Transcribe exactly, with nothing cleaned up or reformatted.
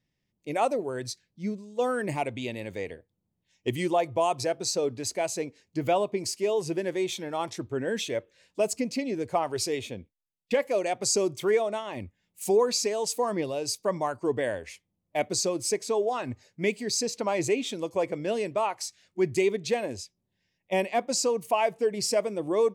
In other words, you learn how to be an innovator. If you like Bob's episode discussing developing skills of innovation and entrepreneurship, let's continue the conversation. Check out episode three oh nine, Four Sales Formulas from Mark Roberge. Episode six oh one, Make Your Systemization Look Like a Million Bucks with David Jennes. And episode five thirty-seven, The Road